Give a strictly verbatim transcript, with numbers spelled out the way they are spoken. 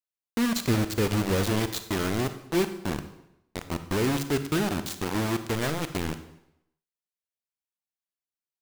Winston said he wasn't experienced with them, and would raise the trees that he would to have him.